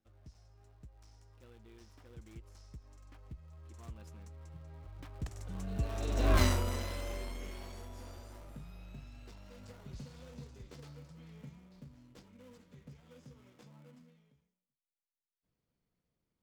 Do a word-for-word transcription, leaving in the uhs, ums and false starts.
Killer dudes, killer beats. Keep on listening.